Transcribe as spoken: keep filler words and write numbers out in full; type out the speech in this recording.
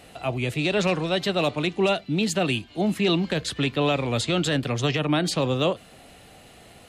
Avui a Figueres el rodatge de la pel·lícula Miss Dalí, un film que explica les relacions entre els dos germans Salvador